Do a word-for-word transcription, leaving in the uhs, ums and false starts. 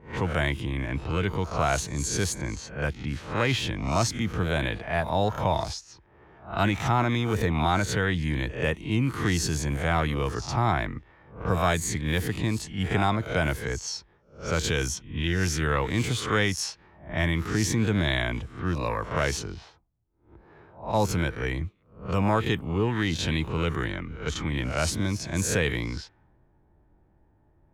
central banking and political class insistence that deflation must be prevented at all costs. An economy with a monetary unit that increases in value over time provides significant economic benefits, such as near-zero interest rates and increasing demand through lower prices. Ultimately, the market will reach an equilibrium between investment and savings,